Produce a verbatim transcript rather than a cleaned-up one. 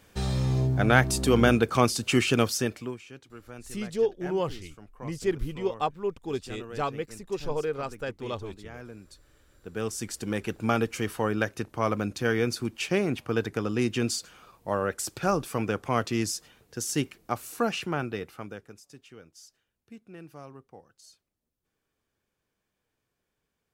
An act to amend the constitution of Saint Lucia to prevent সিজো উনআশি নিচের video upload করেছে যা Mexico শহরের রাস্তায় তোলা হয়েছে। The bill seeks to make it mandatory for elected parliamentarians who change political allegiance or are expelled from their parties to seek a fresh mandate from their constituents. Pete Ninval reports.